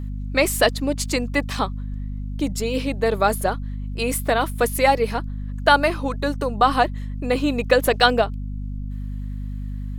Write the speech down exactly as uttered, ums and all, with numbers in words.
ਮੈਂ ਸੱਚਮੁੱਚ ਚਿੰਤਤ ਹਾਂ ਕੀ ਜੇ ਇਹ ਦਰਵਾਜ਼ਾ ਇਸ ਤਰ੍ਹਾਂ ਫਸਿਆ ਰਿਹਾ ਤਾਂ ਮੈਂ ਹੋਟਲ ਤੋਂ ਬਾਹਰ ਨਹੀਂ ਨਿਕਲ ਸਕਾਂਗਾ।